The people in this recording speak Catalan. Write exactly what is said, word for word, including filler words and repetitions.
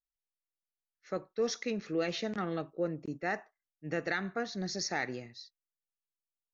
Factors que influeixen en la quantitat de trampes necessàries.